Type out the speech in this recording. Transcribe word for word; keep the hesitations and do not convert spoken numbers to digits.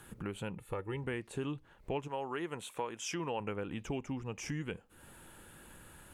blev sendt fra Green Bay til Baltimore Ravens for et syvende rundevalg i to tusind og tyve.